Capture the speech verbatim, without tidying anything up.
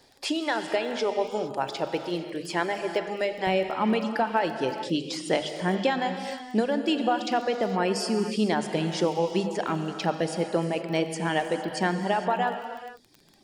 Թին ազգային ժողովում վարչապետի ընտրությանը հետևում էր նաև ամերիկահայ երգիչ Սերժ Թանկյանը, նորընտիր վարչապետը մայիսի ութին ազգային ժողովից անմիջապես հետո մեկնեց Հանրապետության հրապարակ